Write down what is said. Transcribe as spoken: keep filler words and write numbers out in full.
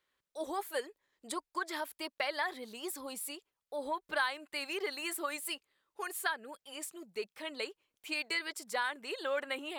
ਉਹ ਫ਼ਿਲਮ ਜੋ ਕੁੱਝ ਹਫ਼ਤੇ ਪਹਿਲਾਂ ਰਿਲੀਜ਼ ਹੋਈ ਸੀ, ਉਹ ਪ੍ਰਾਈਮ 'ਤੇ ਵੀ ਰਿਲੀਜ਼ ਹੋਈ ਸੀ! ਹੁਣ ਸਾਨੂੰ ਇਸ ਨੂੰ ਦੇਖਣ ਲਈ ਥੀਏਟਰ ਵਿੱਚ ਜਾਣ ਦੀ ਲੋੜ ਨਹੀਂ ਹੈ!